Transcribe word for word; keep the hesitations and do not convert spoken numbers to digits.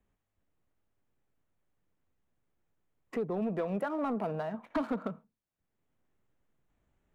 그 너무 명작만 봤나요?